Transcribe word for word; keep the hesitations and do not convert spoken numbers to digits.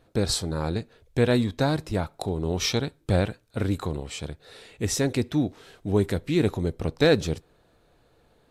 personale per aiutarti a conoscere, per riconoscere. E se anche tu vuoi capire come proteggerti